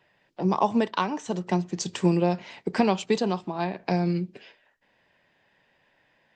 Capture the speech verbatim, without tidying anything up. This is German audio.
Ähm, auch mit Angst hat das ganz viel zu tun oder wir können auch später noch mal, ähm